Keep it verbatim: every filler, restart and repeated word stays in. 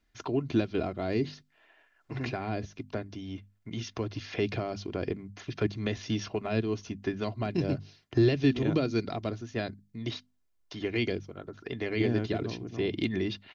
das Grundlevel erreicht. Und Mhm. klar, es gibt dann die im E-Sport die Fakers oder im Fußball die Messis, Ronaldos, die, die nochmal eine Level Ja, drüber sind, aber das ist ja nicht die Regel, sondern das, in der Regel ja, sind die alle genau, schon genau. sehr ähnlich.